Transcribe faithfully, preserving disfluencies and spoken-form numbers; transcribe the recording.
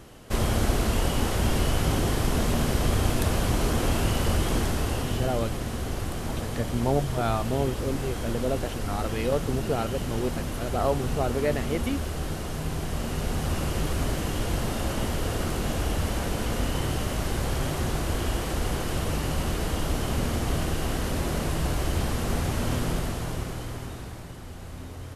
شارع وجه. عشان كانت ماما ماما بتقول لي خلي بالك عشان العربيات وممكن العربيات تموتك، فانا بقى اول ما اشوف عربيه جايه ناحيتي